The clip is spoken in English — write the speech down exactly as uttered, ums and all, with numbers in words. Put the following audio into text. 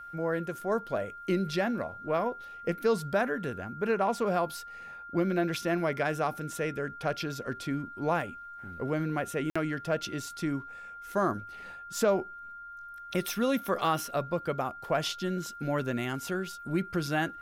more into foreplay in general? Well, it feels better to them, but it also helps women understand why guys often say their touches are too light. Mm. Or women might say, you know, your touch is too firm. So it's really for us a book about questions more than answers. We present